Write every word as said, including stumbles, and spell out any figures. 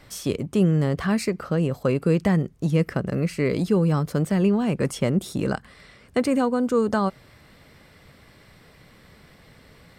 协定呢，它是可以回归，但也可能是又要存在另外一个前提了。那这条关注到